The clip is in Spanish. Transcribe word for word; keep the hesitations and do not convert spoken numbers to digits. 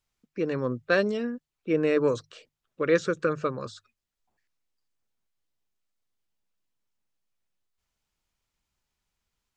tiene montaña, tiene bosque. Por eso es tan famoso.